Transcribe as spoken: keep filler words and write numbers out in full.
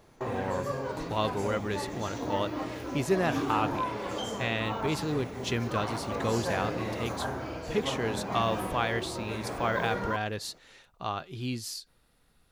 or club or whatever it is you want to call it. He's in that hobby. And basically what Jim does is he goes out and takes pictures of fire scenes, fire apparatus. Uh, he's